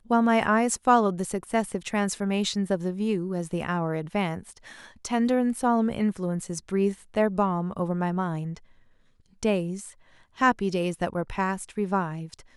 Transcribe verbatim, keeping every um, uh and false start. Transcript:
While my eyes followed the successive transformations of the view as the hour advanced, tender and solemn influences breathed their balm over my mind. Days, happy days that were past, revived,